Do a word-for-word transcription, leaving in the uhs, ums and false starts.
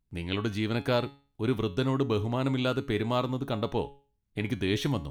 നിങ്ങളുടെ ജീവനക്കാർ ഒരു വൃദ്ധനോട് ബഹുമാനമില്ലാതെ പെരുമാറുന്നത് കണ്ടപ്പോ എനിക്ക് ദേഷ്യം വന്നു.